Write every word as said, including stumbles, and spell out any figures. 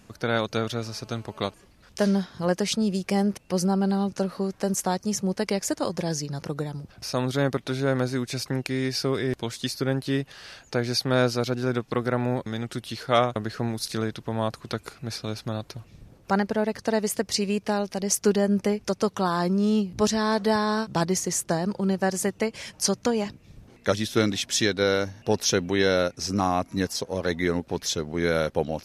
které otevře zase ten poklad. Ten letošní víkend poznamenal trochu ten státní smutek. Jak se to odrazí na programu? Samozřejmě, protože mezi účastníky jsou i polští studenti, takže jsme zařadili do programu minutu ticha, abychom uctili tu památku, tak mysleli jsme na to. Pane prorektore, vy jste přivítal tady studenty. Toto klání pořádá buddy systém univerzity. Co to je? Každý student, když přijede, potřebuje znát něco o regionu, potřebuje pomoc.